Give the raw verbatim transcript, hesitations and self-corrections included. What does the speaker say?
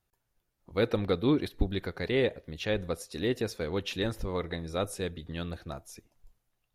В этом году Республика Корея отмечает двадцатилетие своего членства в Организации Объединенных Наций.